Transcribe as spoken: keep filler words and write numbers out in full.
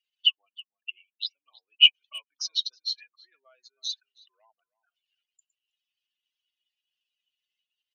one gains the knowledge of existence and realizes Brahman.